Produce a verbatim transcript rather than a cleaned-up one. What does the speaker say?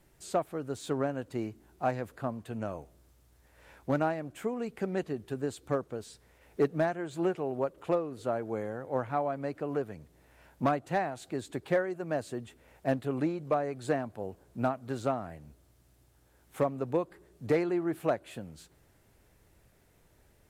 suffer the serenity I have come to know. When I am truly committed to this purpose, it matters little what clothes I wear or how I make a living. My task is to carry the message and to lead by example, not design. From the book Daily Reflections,